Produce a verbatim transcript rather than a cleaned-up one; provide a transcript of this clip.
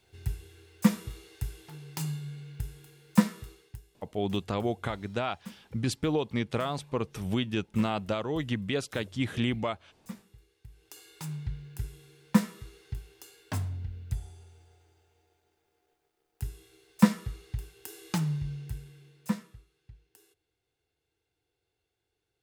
По поводу того, когда беспилотный транспорт выйдет на дороги без каких-либо